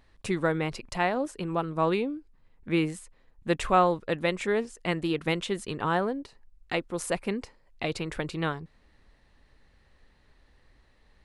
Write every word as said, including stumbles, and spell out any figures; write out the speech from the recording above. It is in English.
two romantic tales in one volume, viz. The Twelve Adventurers and the Adventures in Ireland, April second, eighteen twenty-nine.